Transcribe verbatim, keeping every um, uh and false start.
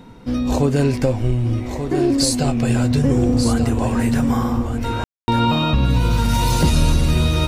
خودلته هم ستا په یادونو باندې واوړېدمه